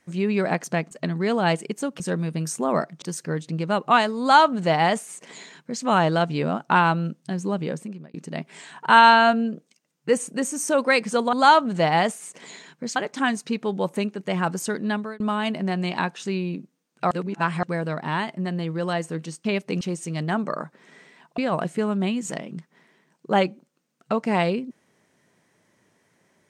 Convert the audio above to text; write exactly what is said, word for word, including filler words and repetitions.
Review your expects and realize it's okay to moving slower, discouraged and give up. Oh, I love this. First of all, I love you. Um, I was love you. I was thinking about you today. Um, this this is so great because I love this. First, a lot of times people will think that they have a certain number in mind, and then they actually are where they're at, and then they realize they're just okay if they're chasing a number. I feel I feel amazing. Like, okay.